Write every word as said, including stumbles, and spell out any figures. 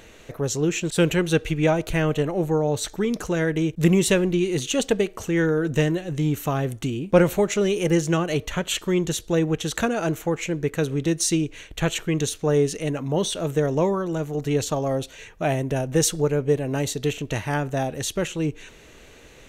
resolution. So in terms of P P I count and overall screen clarity, the new seven D is just a bit clearer than the five D, but unfortunately it is not a touchscreen display, which is kind of unfortunate because we did see touchscreen displays in most of their lower level D S L Rs, and uh, this would have been a nice addition to have that, especially